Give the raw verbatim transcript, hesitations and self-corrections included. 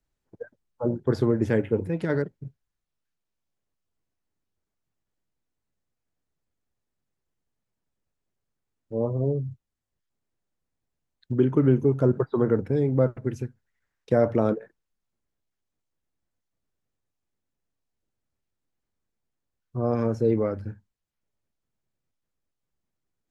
कल परसों में डिसाइड करते हैं क्या करते हैं। हाँ हाँ, बिल्कुल बिल्कुल, कल परसों में करते हैं एक बार फिर से। क्या प्लान है? हाँ हाँ, सही बात है।